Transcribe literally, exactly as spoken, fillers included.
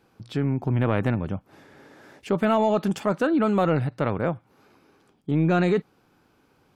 좀 고민해 봐야 되는 거죠. 쇼펜하우어 같은 철학자는 이런 말을 했더라 그래요. 인간에게